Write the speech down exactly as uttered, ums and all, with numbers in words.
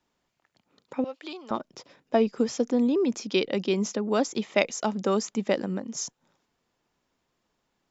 Probably not, but we could certainly mitigate against the worst effects of those developments.